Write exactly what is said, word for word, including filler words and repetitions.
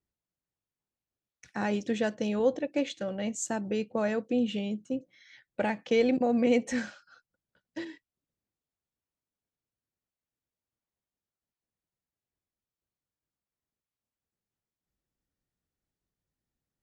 Aí tu já tem outra questão, né? Saber qual é o pingente para aquele momento.